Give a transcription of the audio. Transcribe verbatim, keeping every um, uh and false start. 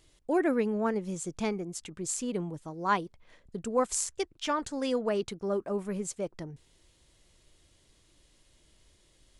Ordering one of his attendants to precede him with a light, the dwarf skipped jauntily away to gloat over his victim.